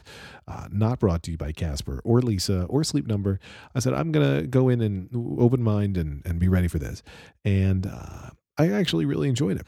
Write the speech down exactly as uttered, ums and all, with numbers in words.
Uh, not brought to you by Casper or Lisa or Sleep Number. I said, I'm going to go in and open mind and, and be ready for this. And uh, I actually really enjoyed it.